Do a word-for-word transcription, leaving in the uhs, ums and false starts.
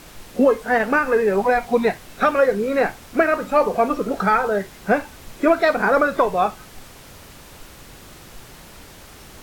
ห่วยแตกมากเลยเนี่ยโรงแรมคุณเนี่ยทำอะไรอย่างนี้เนี่ยไม่รับผิดชอบกับความรู้สึกลูกค้าเลยฮะคิดว่าแก้ปัญหาแล้วมันจะจบเหรอ